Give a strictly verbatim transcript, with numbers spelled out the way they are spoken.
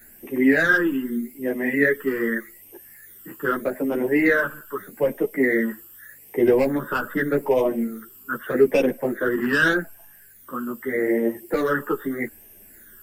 actividad y, y a medida que, que van pasando los días, por supuesto que, que lo vamos haciendo con absoluta responsabilidad, con lo que todo esto significa